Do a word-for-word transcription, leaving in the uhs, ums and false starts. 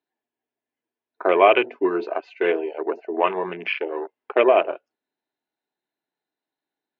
Carlotta tours Australia with her one-woman show, Carlotta!